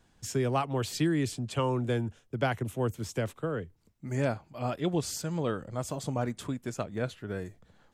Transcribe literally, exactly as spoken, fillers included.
a lot more serious in tone than the back and forth with Steph Curry. Yeah, uh, it was similar. And I saw somebody tweet this out yesterday